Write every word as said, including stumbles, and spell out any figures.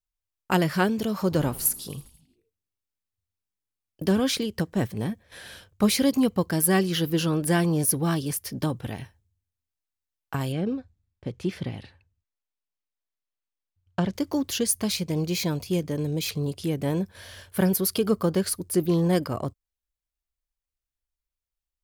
Alejandro Chodorowski. Dorośli, to pewne, pośrednio pokazali, że wyrządzanie zła jest dobre. Ayem Petit Frère. Artykuł trzysta siedemdziesiąt jeden myślnik jeden francuskiego kodeksu cywilnego od